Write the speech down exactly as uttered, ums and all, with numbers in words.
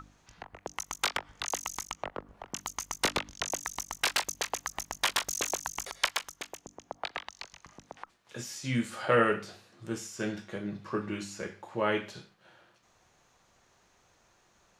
As you've heard, this synth can produce a quite